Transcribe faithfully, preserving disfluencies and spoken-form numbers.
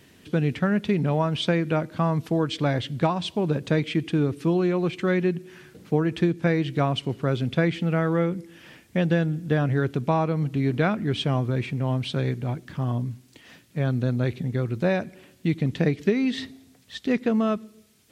Spend eternity, knowimsaved.com forward slash gospel. That takes you to a fully illustrated forty-two page gospel presentation that I wrote. And then down here at the bottom, do you doubt your salvation? know I'm saved dot com. And then they can go to that. You can take these, stick them up